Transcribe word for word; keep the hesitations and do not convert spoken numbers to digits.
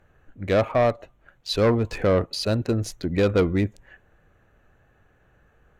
Gerhardt served her sentence together with